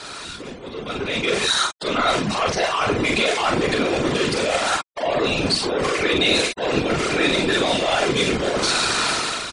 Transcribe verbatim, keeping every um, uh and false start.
तो बन देंगे। तो ना भारतीय आर्मी के आर्मी के लोगों को भेजेगा और उनको ट्रेनिंग उनको ट्रेनिंग दिलवाऊंगा आर्मी रिपोर्ट।